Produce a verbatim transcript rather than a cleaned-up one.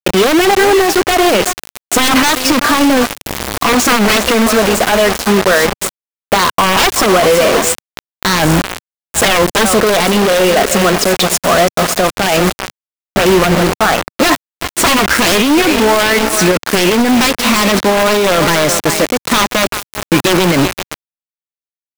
video not everyone knows what that is. So you have to kind of also reference with these other keywords that are also what it is. Um, so basically any way that someone searches for it, they'll still find what you want them to find. Yeah. So you're creating your boards, you're creating them by category or by a specific topic, you're giving them